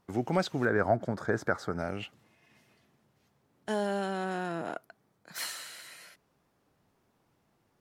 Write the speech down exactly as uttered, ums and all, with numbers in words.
Vous, comment est-ce que vous l'avez rencontré, ce personnage ? euh...